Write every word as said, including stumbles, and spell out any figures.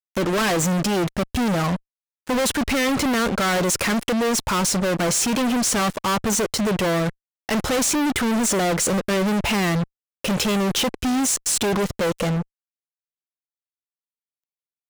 It was, indeed, Peppino, who was preparing to mount guard as comfortably as possible by seating himself opposite to the door and placing between his legs an earthen pan containing chickpeas stewed with bacon.